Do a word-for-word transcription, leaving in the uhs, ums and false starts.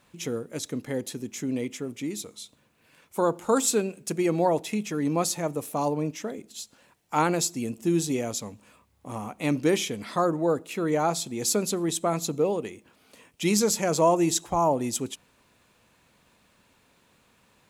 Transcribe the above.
teacher as compared to the true nature of Jesus. For a person to be a moral teacher, he must have the following traits: honesty, enthusiasm, uh, ambition, hard work, curiosity, a sense of responsibility. Jesus has all these qualities which